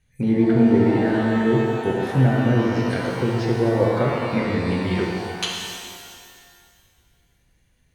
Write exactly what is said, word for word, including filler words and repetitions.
n'ebitundu ebiriraanayo okufuna amazzi agakozesebwa awaka ne mu nnimiro.